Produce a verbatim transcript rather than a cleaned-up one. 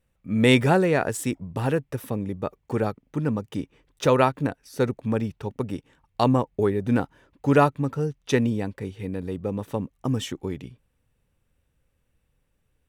ꯃꯦꯘꯥꯂꯌꯥ ꯑꯁꯤ ꯚꯥꯔꯠꯇ ꯐꯪꯂꯤꯕ ꯀꯨꯔꯥꯛ ꯄꯨꯝꯅꯃꯛꯀꯤ ꯆꯥꯎꯔꯥꯛꯅ ꯁꯔꯨꯛ ꯃꯔꯤ ꯊꯣꯛꯄꯒꯤ ꯑꯃ ꯑꯣꯏꯔꯗꯨꯅ ꯀꯨꯔꯥꯛ ꯃꯈꯜ ꯆꯅꯤ ꯌꯥꯡꯈꯩ ꯍꯦꯟꯅ ꯂꯩꯕ ꯃꯐꯝ ꯑꯃꯁꯨ ꯑꯣꯏꯔꯤ꯫